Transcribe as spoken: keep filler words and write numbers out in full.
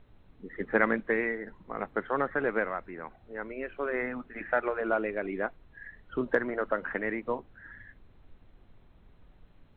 y sinceramente a las personas se les ve rápido. Y a mí eso de utilizar lo de la legalidad es un término tan genérico.